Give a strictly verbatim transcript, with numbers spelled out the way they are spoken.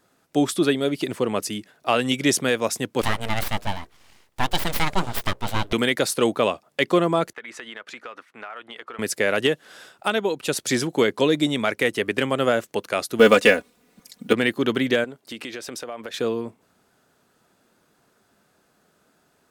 spoustu zajímavých informací, ale nikdy jsme je vlastně pořádně nevysvětlili. Proto jsem se jako hosta pozval Dominika Stroukala, ekonoma, který sedí například v Národní ekonomické radě, anebo občas přizvukuje kolegyni Markétě Bidrmanové v podcastu Ve vatě. Dominiku, dobrý den, díky, že jsem se vám vešel.